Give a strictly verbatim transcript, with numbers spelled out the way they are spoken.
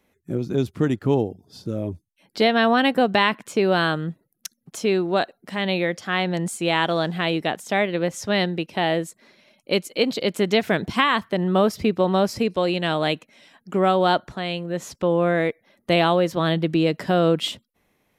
it was it was pretty cool. So, Jim, I want to go back to um to what kind of your time in Seattle and how you got started with swim, because it's it's a different path than most people. Most people, you know, like grow up playing the sport. They always wanted to be a coach.